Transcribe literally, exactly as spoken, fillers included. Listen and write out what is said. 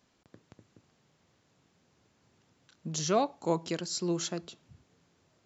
джо кокер слушать